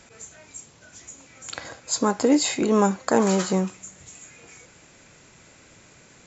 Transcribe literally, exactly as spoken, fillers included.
смотреть фильмы комедии